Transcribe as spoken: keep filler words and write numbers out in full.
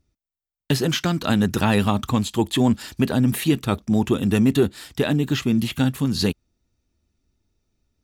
Es entstand eine Dreiradkonstruktion mit einem Viertaktmotor in der Mitte, der eine Geschwindigkeit von sechzig